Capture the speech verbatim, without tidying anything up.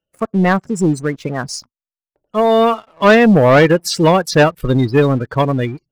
foot and mouth disease reaching us? Oh, I am worried. It's lights out for the New Zealand economy.